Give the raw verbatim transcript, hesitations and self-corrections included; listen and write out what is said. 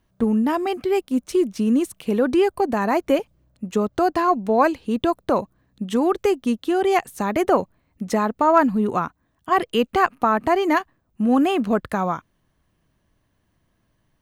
Tournament ᱨᱮ ᱠᱤᱪᱷᱤ ᱡᱤᱱᱤᱥ ᱠᱷᱮᱞᱳᱰᱤᱭᱟᱹ ᱠᱚ ᱫᱟᱨᱟᱭᱛᱮ ᱡᱚᱛᱚ ᱫᱷᱟᱣ ᱵᱚᱞ ᱦᱤᱴ ᱚᱠᱛᱚ ᱡᱳᱨᱛᱮ ᱠᱤᱠᱭᱟᱹᱣ ᱨᱮᱭᱟᱜ ᱥᱟᱰᱮ ᱫᱚ ᱡᱟᱨᱯᱟᱣᱟᱱ ᱦᱩᱭᱩᱜᱼᱟ ᱟᱨ ᱮᱴᱟᱜ ᱯᱟᱦᱴᱟ ᱨᱤᱱᱟᱜ ᱢᱚᱱᱮᱭ ᱵᱷᱚᱴᱠᱟᱣᱟ ᱾